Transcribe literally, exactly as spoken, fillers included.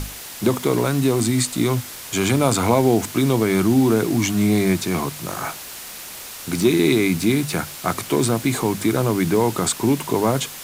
Doktor Lendl zistil, že žena s hlavou v plynovej rúre už nie je tehotná. Kde je jej dieťa a kto zapichol tyranovi do oka skrutkovač,